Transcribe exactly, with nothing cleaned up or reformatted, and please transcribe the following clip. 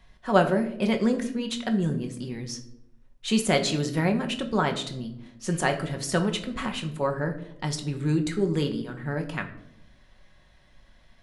However, it at length reached Amelia's ears. She said she was very much obliged to me, since I could have so much compassion for her as to be rude to a lady on her account.